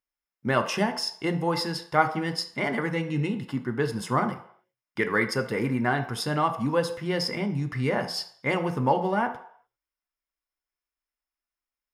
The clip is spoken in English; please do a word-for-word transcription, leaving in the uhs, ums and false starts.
Mail checks, invoices, documents, and everything you need to keep your business running. Get rates up to eighty-nine percent off U S P S and U P S. And with the mobile app,